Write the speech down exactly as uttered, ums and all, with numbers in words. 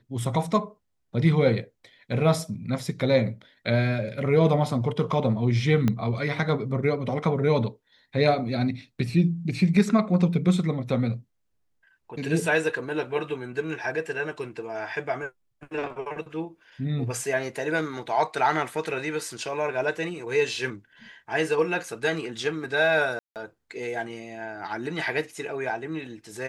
وثقافتك، فدي هوايه. الرسم نفس الكلام. آه الرياضه مثلا كره القدم او الجيم او اي حاجه بالرياضه متعلقه بالرياضه، هي يعني بتفيد بتفيد جسمك وانت بتتبسط لما بتعملها. كنت انت لسه عايز اكمل لك برضو من ضمن الحاجات اللي انا كنت بحب اعملها برضو، امم وبس يعني تقريبا متعطل عنها الفترة دي، بس ان شاء الله ارجع لها تاني، وهي الجيم. عايز اقول لك صدقني الجيم ده يعني علمني حاجات كتير قوي، علمني الالتزام،